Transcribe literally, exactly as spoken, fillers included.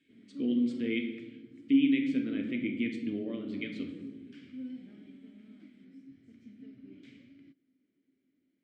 It's Golden State, Phoenix, and then I think against New Orleans, against a